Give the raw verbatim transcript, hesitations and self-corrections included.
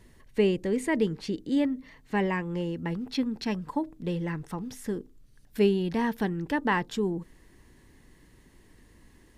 về tới gia đình chị Yên và làng nghề bánh chưng Tranh Khúc để làm phóng sự. Vì đa phần các bà chủ